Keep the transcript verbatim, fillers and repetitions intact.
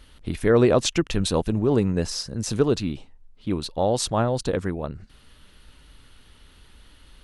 He fairly outstripped himself in willingness and civility. He was all smiles to everyone.